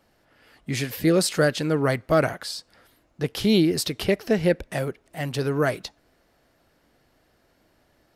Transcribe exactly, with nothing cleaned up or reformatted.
You should feel a stretch in the right buttocks. The key is to kick the hip out and to the right.